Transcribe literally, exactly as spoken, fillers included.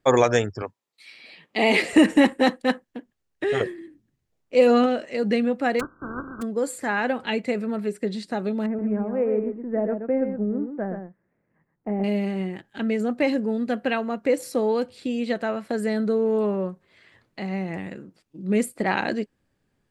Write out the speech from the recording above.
Parou lá dentro. É. Hã. Eu eu dei meu parecer, não gostaram. Aí teve uma vez que a gente estava em uma reunião e eles fizeram pergunta, é, a mesma pergunta para uma pessoa que já estava fazendo é, mestrado.